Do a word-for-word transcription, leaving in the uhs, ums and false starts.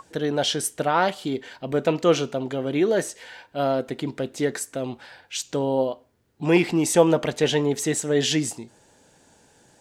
наши страхи, об этом тоже там говорилось э, таким подтекстом, что мы их несем на протяжении всей своей жизни.